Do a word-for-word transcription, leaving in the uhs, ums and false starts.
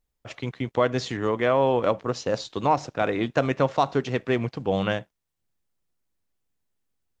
Acho que o que importa nesse jogo é o, é o processo todo. Nossa, cara, ele também tem um fator de replay muito bom, né?